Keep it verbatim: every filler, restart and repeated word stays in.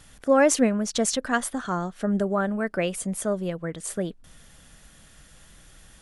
Flora's room was just across the hall from the one where Grace and Sylvia were to sleep.